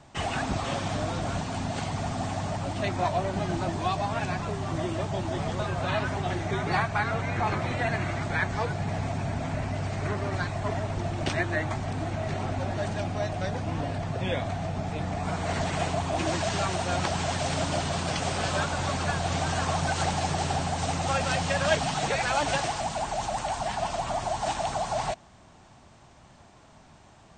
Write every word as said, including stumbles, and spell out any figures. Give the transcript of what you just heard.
Xây vỏ luôn mình làm qua bó là tôi dùng nó bùng thì chúng ta sẽ xong rồi khi lá ba nó còn cái chơi này lạc không lạc không em này thôi vậy chết ơi chết nào anh chết